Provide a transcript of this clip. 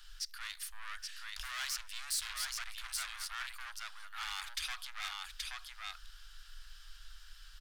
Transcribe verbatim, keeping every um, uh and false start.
It's great for it's great polarizing views. So if somebody comes out with an article, comes out with an article uh, talking about uh, talking about